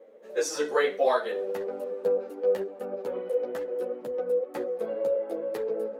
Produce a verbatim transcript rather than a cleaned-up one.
This is a great bargain.